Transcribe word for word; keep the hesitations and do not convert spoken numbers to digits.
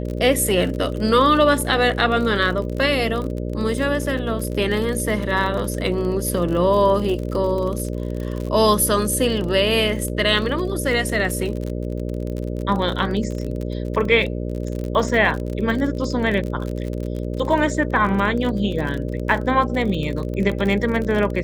Es cierto, no lo vas a ver abandonado, pero muchas veces los tienen encerrados en zoológicos o son silvestres. A mí no me gustaría ser así. Ah, bueno, a mí sí. Porque, o sea, imagínate tú son un elefante. Tú con ese tamaño gigante, hasta no tienes miedo, independientemente de lo que